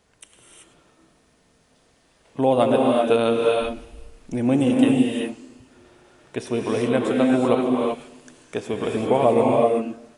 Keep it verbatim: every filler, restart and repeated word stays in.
loodan, et nii mõnigi, kes võib-olla hiljem seda kuulab, kes võib-olla siin kohal on,